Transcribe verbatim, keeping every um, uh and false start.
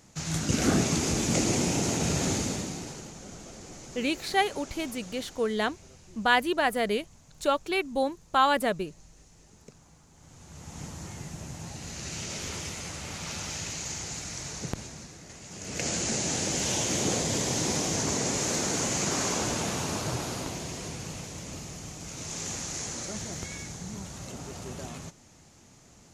রিকশায় উঠে জিজ্ঞেস করলাম, বাজি বাজারে চকলেট বোম পাওয়া যাবে?